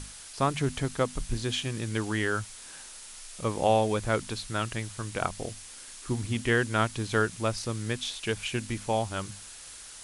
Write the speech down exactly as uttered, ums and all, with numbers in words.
Sancho took up a position in the rear of all without dismounting from Dapple, whom he dared not desert lest some mischief should befall him.